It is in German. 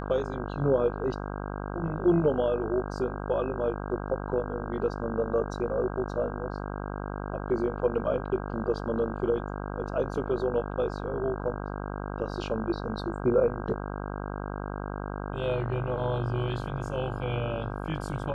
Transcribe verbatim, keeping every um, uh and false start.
Preise im Kino halt echt un unnormal hoch sind, vor allem halt für Popcorn irgendwie, dass man dann da zehn Euro zahlen muss. Abgesehen von dem Eintritt und dass man dann vielleicht als Einzelperson auf dreißig Euro kommt, das ist schon ein bisschen zu viel eigentlich. Ja, genau, also ich finde es auch äh, viel zu teuer.